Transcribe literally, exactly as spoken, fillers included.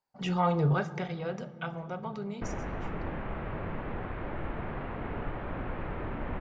Durant une brève période avant d'abandonner ses études.